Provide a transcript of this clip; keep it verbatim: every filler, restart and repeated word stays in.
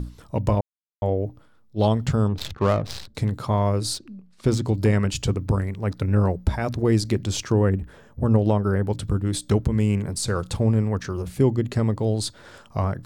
about how long-term stress can cause physical damage to the brain, like the neural pathways get destroyed. We're no longer able to produce dopamine and serotonin, which are the feel-good chemicals. Uh, it